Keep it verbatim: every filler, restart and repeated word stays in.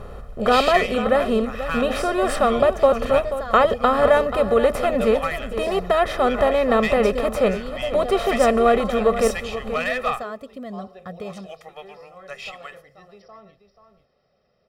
গামাল ইব্রাহিম মিশরীয় সংবাদপত্র আল আহরামকে বলেছেন যে তিনি তার সন্তানের নামটা রেখেছেন পঁচিশে জানুয়ারি যুবকের സാധിക്കുമെന്നും അദ്ദേഹം